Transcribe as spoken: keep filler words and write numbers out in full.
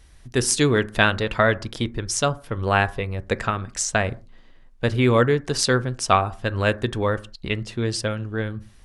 The steward found it hard to keep himself from laughing at the comic sight, but he ordered the servants off and led the dwarf into his own room.